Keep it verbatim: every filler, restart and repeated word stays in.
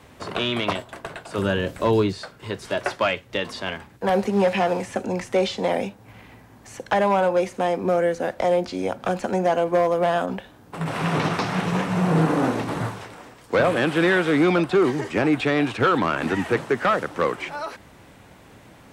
aiming it so that it always hits that spike dead center. And I'm thinking of having something stationary. So I don't want to waste my motors or energy on something that'll roll around. Well, engineers are human too. Jenny changed her mind and picked the cart approach.